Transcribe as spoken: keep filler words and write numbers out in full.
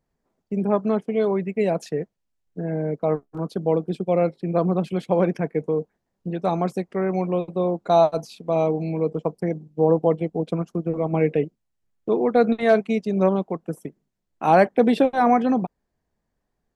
চিন্তা ভাবনা আসলে ওই দিকেই আছে। আহ, কারণ হচ্ছে বড় কিছু করার চিন্তা ভাবনা তো আসলে সবারই থাকে। তো যেহেতু আমার সেক্টরের মূলত কাজ বা মূলত সব থেকে বড় পর্যায়ে পৌঁছানোর সুযোগ আমার এটাই, তো ওটা নিয়ে আর কি চিন্তা ভাবনা করতেছি। আর একটা বিষয় আমার জন্য